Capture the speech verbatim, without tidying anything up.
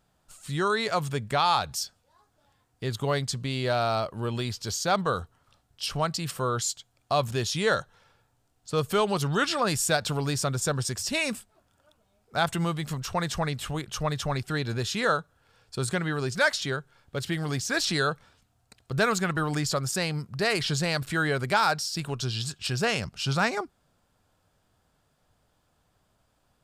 Fury of the Gods is going to be uh, released December twenty-first of this year. So the film was originally set to release on December sixteenth after moving from twenty twenty, twenty twenty-three to this year. So it's going to be released next year, but it's being released this year. But then it was going to be released on the same day, Shazam! Fury of the Gods, sequel to Shazam. Shazam?